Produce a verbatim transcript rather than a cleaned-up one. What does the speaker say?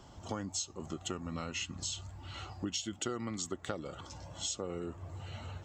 point of the terminations, which determines the color. So